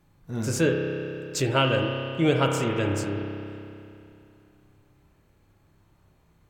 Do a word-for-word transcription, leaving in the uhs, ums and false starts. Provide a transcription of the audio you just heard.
嗯、只是其他人因为他自己认知，